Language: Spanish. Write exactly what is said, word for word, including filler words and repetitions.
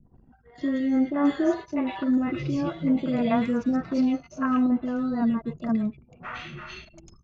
Desde entonces, el comercio entre las dos naciones ha aumentado dramáticamente.